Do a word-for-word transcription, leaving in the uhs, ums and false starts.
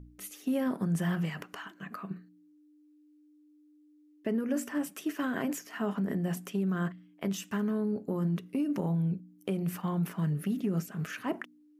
Jetzt hier unser Werbepartner kommen. Wenn du Lust hast, tiefer einzutauchen in das Thema Entspannung und Übung in Form von Videos am Schreibtisch